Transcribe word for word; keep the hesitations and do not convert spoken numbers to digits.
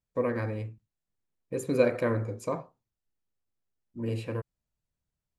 اتفرج عليه. اسمه ذا اكاونتنت صح؟ ماشي انا.